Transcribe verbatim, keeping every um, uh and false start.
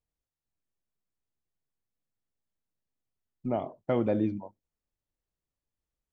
No, feudalismo.